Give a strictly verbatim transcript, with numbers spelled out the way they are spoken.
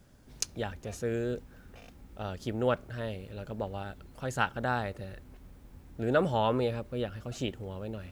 อยากจะซื้อครีมนวดให้แล้วก็บอกว่าค่อยสระก็ได้แต่หรือน้ำหอมมีครับก็อยากให้เขาฉีดหัวไว้หน่อย